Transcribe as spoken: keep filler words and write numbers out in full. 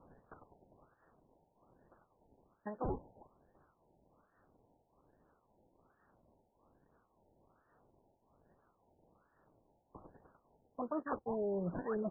ฉันก็มันต้องทำเองเอง